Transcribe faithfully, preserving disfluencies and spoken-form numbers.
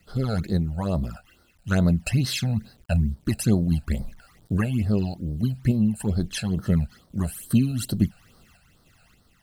heard in Ramah lamentation and bitter weeping. Rahel, weeping for her children, refused to be